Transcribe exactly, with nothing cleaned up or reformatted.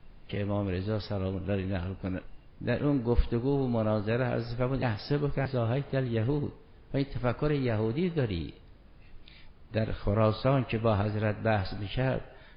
که امام رضا سلام الله علیه نقل کنه در اون گفتگو و مناظره عرض فرمود احسبک زاهیت الیهود و این تفکر یهودی داری. در خراسان که با حضرت بحث میکرد